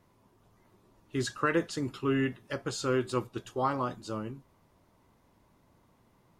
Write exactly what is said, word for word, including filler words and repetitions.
His credits include episodes of "The Twilight Zone".